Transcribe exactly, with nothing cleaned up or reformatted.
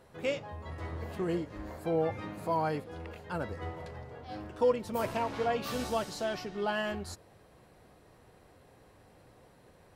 Hit three, four, five, and a bit. According to my calculations, like I say, I should land